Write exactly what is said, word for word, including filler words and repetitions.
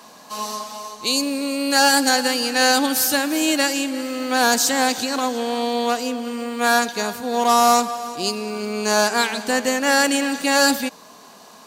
إنا هديناه السبيل إما شاكرا وإما كفورا إنا أعتدنا للكافرين